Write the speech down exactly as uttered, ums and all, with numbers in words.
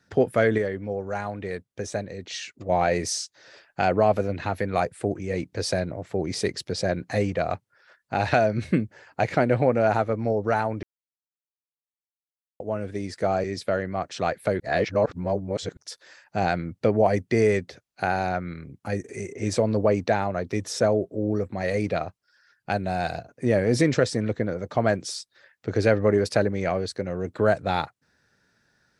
portfolio more rounded percentage wise, uh, rather than having like forty-eight percent or forty-six percent A D A. Um, I kind of want to have a more rounded. One of these guys is very much like focus, um, but what I did um, I is on the way down, I did sell all of my A D A, and uh, you know, it was interesting looking at the comments because everybody was telling me I was going to regret that